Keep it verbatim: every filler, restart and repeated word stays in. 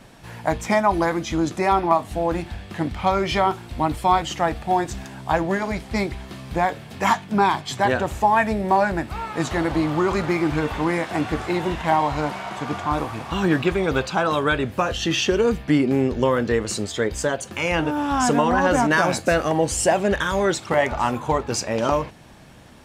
At ten eleven, she was down one forty, composure, won five straight points. I really think that that match, that yeah. defining moment is going to be really big in her career and could even power her to the title here. Oh, you're giving her the title already, but she should have beaten Lauren Davis in straight sets, and ah, Simona has now that. spent almost seven hours, Craig, on court this A O.